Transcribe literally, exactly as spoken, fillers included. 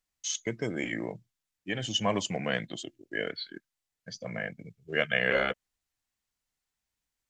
¿Qué te digo? Tiene sus malos momentos, se podría decir, honestamente, no te voy a negar.